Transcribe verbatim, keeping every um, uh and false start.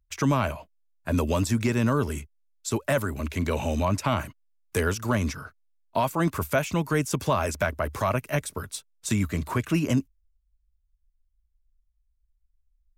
extra mile, and the ones who get in early so everyone can go home on time. There's Grainger, offering professional-grade supplies backed by product experts so you can quickly and